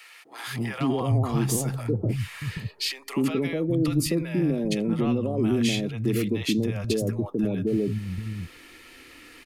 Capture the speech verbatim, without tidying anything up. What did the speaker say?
Eram o angoasă. Și într-un fel, că cu toții ne, în general, lumea și redefinește aceste modele.